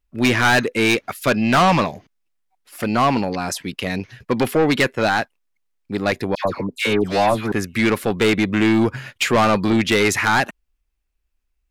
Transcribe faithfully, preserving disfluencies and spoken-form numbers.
we had a phenomenal, phenomenal last weekend. But before we get to that, we'd like to welcome A-Waz with his beautiful baby blue Toronto Blue Jays hat.